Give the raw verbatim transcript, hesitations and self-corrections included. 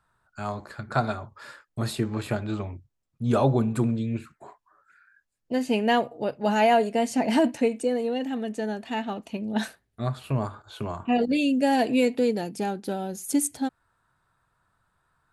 然后看看来我喜不喜欢这种摇滚重金属。那行，那我我还有一个想要推荐的，因为他们真的太好听了。啊？是吗？是吗？还有另一个乐队的叫做 System。